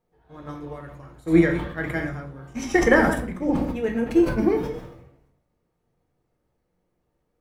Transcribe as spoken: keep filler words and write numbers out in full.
one on the water clock. So we already, already kind of know how it works. You should check it out. It's pretty cool. You and Mookie? Mm-hmm.